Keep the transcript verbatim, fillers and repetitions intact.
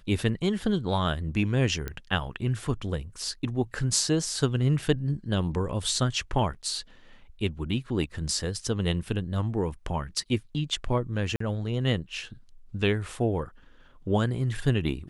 If an infinite line be measured out in foot lengths, it will consist of an infinite number of such parts. It would equally consist of an infinite number of parts if each part measured only an inch. Therefore, one infinity